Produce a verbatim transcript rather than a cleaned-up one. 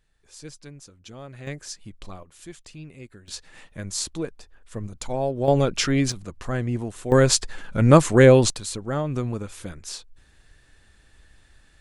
assistance of John Hanks, he plowed fifteen acres and split, from the tall walnut trees of the primeval forest, enough rails to surround them with a fence.